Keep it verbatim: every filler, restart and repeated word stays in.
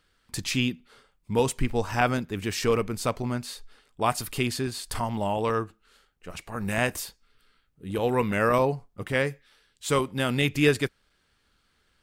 to cheat. Most people haven't. They've just showed up in supplements. Lots of cases. Tom Lawler, Josh Barnett, Yoel Romero. Okay. So now Nate Diaz gets